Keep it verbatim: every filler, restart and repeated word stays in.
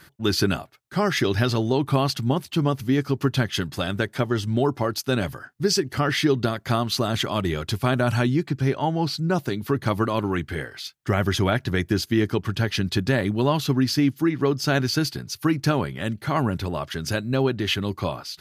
Listen up. CarShield has a low-cost month-to-month vehicle protection plan that covers more parts than ever. Visit carshield.com slash audio to find out how you could pay almost nothing for covered auto repairs. Drivers who activate this vehicle protection today will also receive free roadside assistance, free towing, and car rental options at no additional cost.